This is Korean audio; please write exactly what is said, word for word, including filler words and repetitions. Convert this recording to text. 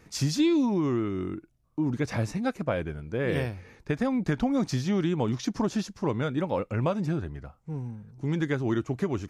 지지율 우리가 잘 생각해 봐야 되는데 예. 대통령, 대통령 지지율이 뭐 육십 퍼센트 칠십 퍼센트면 이런 거 얼마든지 해도 됩니다. 음. 국민들께서 오히려 좋게 보실